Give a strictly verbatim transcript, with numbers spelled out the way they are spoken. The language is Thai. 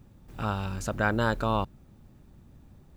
อ่าสัปดาห์หน้าก็